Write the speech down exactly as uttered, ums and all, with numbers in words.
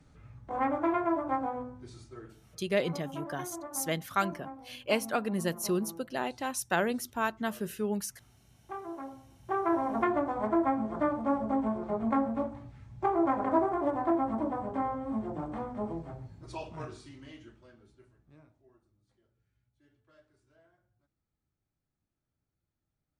Interviewgast Sven Franke. Er ist Organisationsbegleiter, Sparringspartner für Führungskräfte.